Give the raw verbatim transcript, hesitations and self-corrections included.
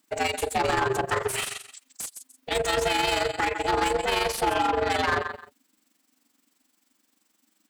de quitarme la total. Entonces prácticamente solo me la